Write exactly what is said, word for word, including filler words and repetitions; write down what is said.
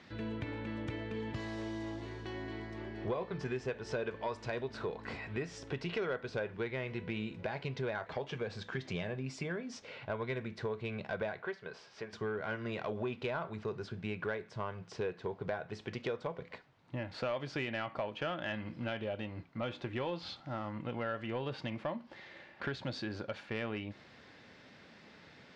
Welcome to this episode of Oz Table Talk. This particular episode, we're going to be back into our Culture versus Christianity series, and we're going to be talking about Christmas. Since we're only a week out, we thought this would be a great time to talk about this particular topic. Yeah, so obviously in our culture, and no doubt in most of yours, um, wherever you're listening from, Christmas is a fairly